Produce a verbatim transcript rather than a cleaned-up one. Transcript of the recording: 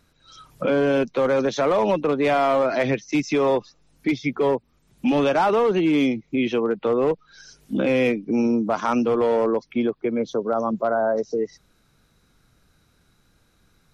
eh, toreo de salón, otro día ejercicios físicos moderados y, y sobre todo eh, bajando lo, los kilos que me sobraban para ese